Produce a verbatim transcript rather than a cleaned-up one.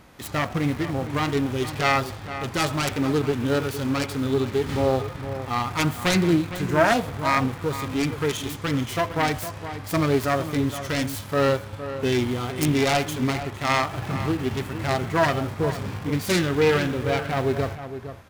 you start putting a bit more grunt into these cars, it does make them a little bit nervous and makes them a little bit more uh, unfriendly to drive. Um, of course, if you increase your spring and shock rates, some of these other things transfer the uh, N D H and make the car a completely different car to drive. And of course, you can see in the rear end of our car we've got, we've got